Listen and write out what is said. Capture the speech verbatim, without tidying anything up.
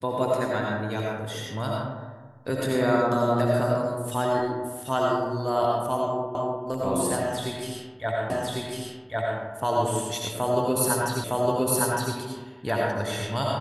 baba temelli yaklaşımı. Öte yandan Lacan'ın fal, falla, fallogosentrik, yaklaşık, fallus, işte fallogosentrik, fallogosentrik yaklaşımı.